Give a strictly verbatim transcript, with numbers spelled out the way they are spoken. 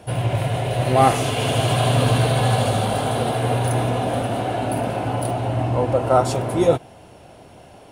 Massa. Outra caixa aqui, ó.